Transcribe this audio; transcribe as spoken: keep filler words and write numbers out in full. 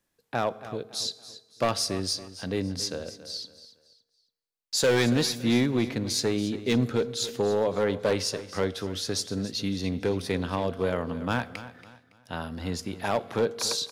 outputs, buses and inserts. So in this view we can see inputs for a very basic Pro Tools system that's using built-in hardware on a Mac. Um, here's the outputs